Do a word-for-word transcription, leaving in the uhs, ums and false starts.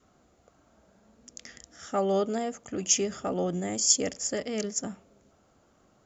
холодное включи холодное сердце эльза